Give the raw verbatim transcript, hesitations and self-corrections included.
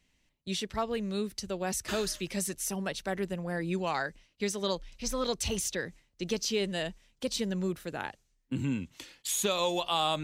You should probably move to the West Coast because it's so much better than where you are. Here's a little here's a little taster to get you in the get you in the mood for that. Mm-hmm. So um